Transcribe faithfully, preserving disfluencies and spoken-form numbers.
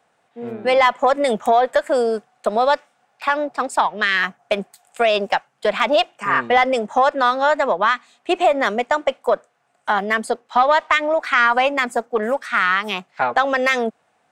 เวลาโพสต์หนึ่งโพสต์ก็คือสมมติว่าทั้งทั้งสองมาเป็นเฟรนด์กับจุฑาทิพย์เวลาหนึ่งโพสต์น้องก็จะบอกว่าพี่เพนน่ะไม่ต้องไปกดนามสกุลเพราะว่าตั้งลูกค้าไว้นามสกุลลูกค้าไงต้องมานั่ง